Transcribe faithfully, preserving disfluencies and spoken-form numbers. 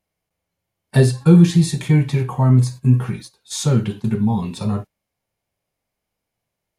As overseas security requirements increased, so did the demands on our